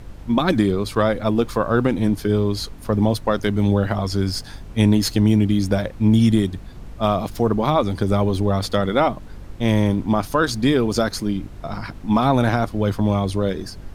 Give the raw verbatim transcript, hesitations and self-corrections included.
my deals, right? I look for urban infills. For the most part, they've been warehouses in these communities that needed uh, affordable housing, because that was where I started out. And my first deal was actually a mile and a half away from where I was raised.